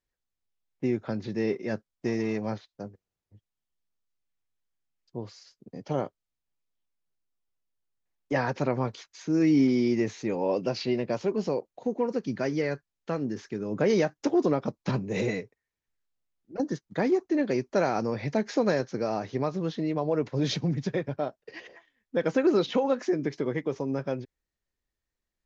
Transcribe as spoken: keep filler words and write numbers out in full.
っていう感じでやってましたね。そうっすね。ただ、いやー、ただまあきついですよ。だし、なんかそれこそ高校の時外野やったんですけど、外野やったことなかったんで、なんて、外野ってなんか言ったら、あの、下手くそなやつが暇つぶしに守るポジションみたいな、なんかそれこそ小学生の時とか結構そんな感じ